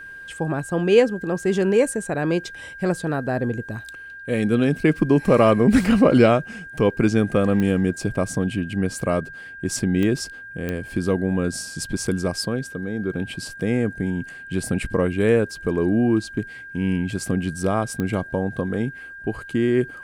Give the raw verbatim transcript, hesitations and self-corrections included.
de formação, mesmo que não seja necessariamente relacionada à área militar? É, ainda não entrei para o doutorado, não tenho que avaliar. Estou apresentando a minha, minha dissertação de, de mestrado esse mês. É, fiz algumas especializações também durante esse tempo, em gestão de projetos pela U S P, em gestão de desastres no Japão também, porque